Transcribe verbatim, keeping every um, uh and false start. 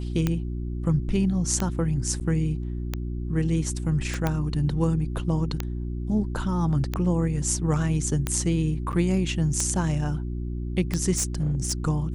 He, from penal sufferings free, released from shroud and wormy clod, all calm and glorious rise and see creation's sire, existence God.